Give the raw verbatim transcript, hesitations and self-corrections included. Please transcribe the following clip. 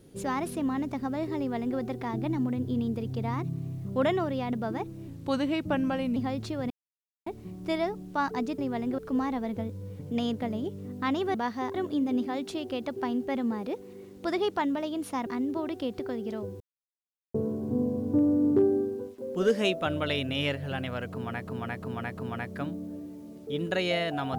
சுவாரஸ்யமான தகவல்களை வழங்குவதற்காக நம்முடன் இணைந்திருக்கிறார் உடன் உரையாடுபவர் புதுகை பண்பலை நிகழ்ச்சி திரு ப அஜித் வழங்குகுமார் அவர்கள். நேயர்களே, அனைவரும் இந்த நிகழ்ச்சியை கேட்டு பயன்பெறுமாறு புதுகை பண்பலையின் சார் அன்போடு கேட்டுக்கொள்கிறோம். புதுகை பண்பலை நேயர்கள் அனைவருக்கும் வணக்கம் வணக்கம் வணக்கம் வணக்கம். இன்றைய நமது